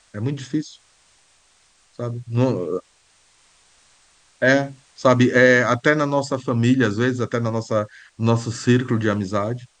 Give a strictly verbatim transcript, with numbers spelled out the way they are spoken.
É muito difícil, sabe? Não, é, sabe? É, até na nossa família, às vezes, até na nossa nosso círculo de amizade.